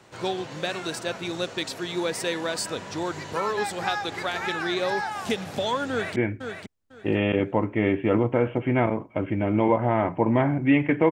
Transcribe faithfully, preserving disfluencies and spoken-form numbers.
Gold medalist at the Olympics for U S A Wrestling. Jordan Burroughs will have the crack in Rio. Can Varner... Bien. Eh, porque si algo está desafinado, al final no vas a... Por más bien que toques,